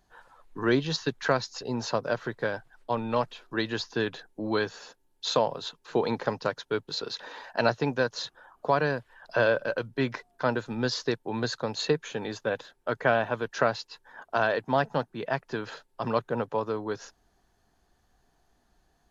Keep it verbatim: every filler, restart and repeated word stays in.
registered trusts in South Africa are not registered with SARS for income tax purposes. And I think that's quite a, a, a big kind of misstep or misconception, is that, okay, I have a trust, uh, it might not be active, I'm not going to bother with